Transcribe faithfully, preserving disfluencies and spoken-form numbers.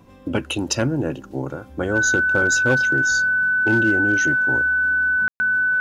But contaminated water may also pose health risks. India News Report.